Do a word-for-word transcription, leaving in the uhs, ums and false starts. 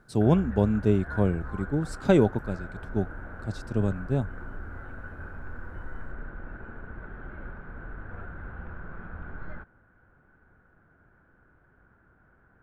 그래서 온 먼데이 걸 그리고 스카이워커까지 이렇게 두 곡 같이 들어봤는데요.